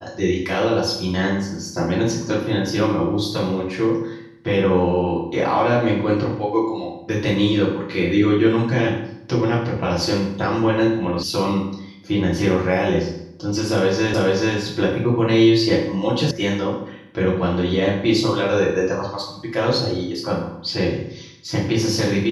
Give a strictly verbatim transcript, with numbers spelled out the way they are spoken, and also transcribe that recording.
dedicado a las finanzas. También el sector financiero me gusta mucho, pero eh, ahora me encuentro un poco como detenido porque digo, yo nunca tuve una preparación tan buena como lo son financieros reales. Entonces a veces, a veces platico con ellos y muchas entiendo, pero cuando ya empiezo a hablar de, de temas más complicados, ahí es cuando se, se empieza a hacer difícil.